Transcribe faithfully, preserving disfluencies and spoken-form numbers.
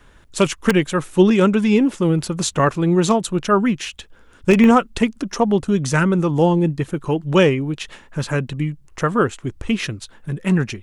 Such critics are fully under the influence of the startling results which are reached. They do not take the trouble to examine the long and difficult way which has had to be traversed with patience and energy.